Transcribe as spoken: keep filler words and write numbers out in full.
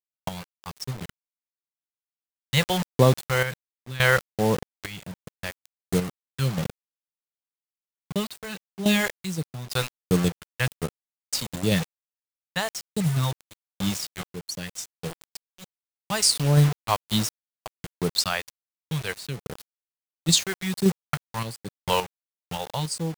on auxiliary. Enable Cloudflare or free and protect your domain. Cloudflare is a content delivery network (C D N) that can help ease your website's load by storing copies of your website on their servers, distributed across the globe, while also